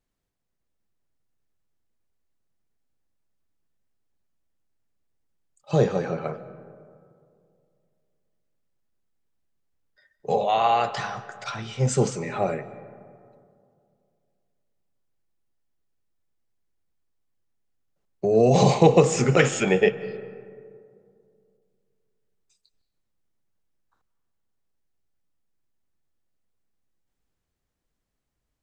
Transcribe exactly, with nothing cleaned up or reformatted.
はいはいはいはい。うわあ、た、大変そうですね。はい。おー、すごいっすね。